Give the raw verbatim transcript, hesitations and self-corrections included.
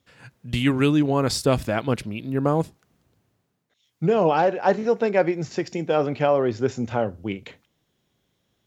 Do you really want to stuff that much meat in your mouth? No, I I still think I've eaten sixteen thousand calories this entire week.